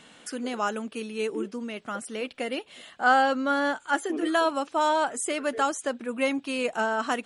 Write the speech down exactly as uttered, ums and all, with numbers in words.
सुनने वालों के लिए उर्दू में ट्रांसलेट करें। असदुल्ला वफा से बताओ सब प्रोग्राम के हर